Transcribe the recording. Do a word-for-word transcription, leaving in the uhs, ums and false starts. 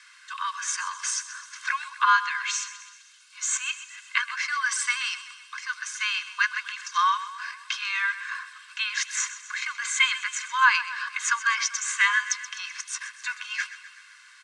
to ourselves through others. You see? And we feel the same. We feel the same when we give love, care, gifts. We feel the same. That's why it's so nice to send gifts, to give